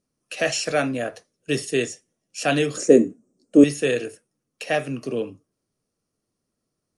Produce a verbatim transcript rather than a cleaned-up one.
Cellraniad, ruffydd, Llanuwchllyn, Dwyffurf, Cefngrwm.